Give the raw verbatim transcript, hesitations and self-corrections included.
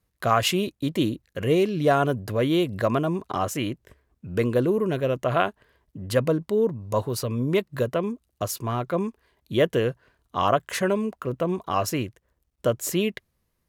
काशी इति रेल्यानद्वये गमनम् आसीत् बेङ्गलूरुनगरतः जबल्पूर् बहु सम्यक् गतम् अस्माकं यत् आरक्षणं कृतम् आसीत् तत् सीट्